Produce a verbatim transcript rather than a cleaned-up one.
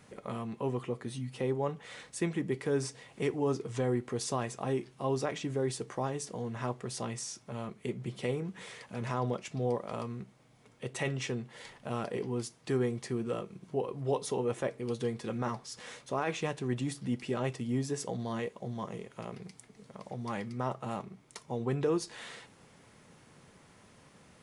um, Overclockers U K one, simply because it was very precise. I, I was actually very surprised on how precise um, it became and how much more um, attention uh, it was doing to the what, what sort of effect it was doing to the mouse. So I actually had to reduce the D P I to use this on my on my um, on my um, on Windows.